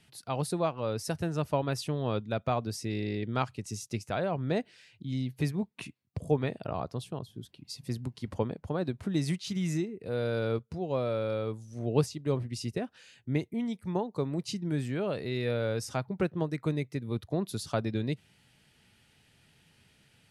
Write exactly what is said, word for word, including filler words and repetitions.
à recevoir euh, certaines informations euh, de la part de ces marques et de ces sites extérieurs, mais il, Facebook promet, alors attention, hein, c'est Facebook qui promet, promet de plus les utiliser euh, pour euh, vous recibler en publicitaire, mais uniquement comme outil de mesure et euh, sera complètement déconnecté de votre compte. Ce sera des données